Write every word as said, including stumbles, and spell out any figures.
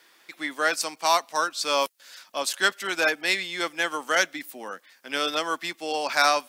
We've read some parts of, of Scripture that maybe you have never read before. I know a number of people have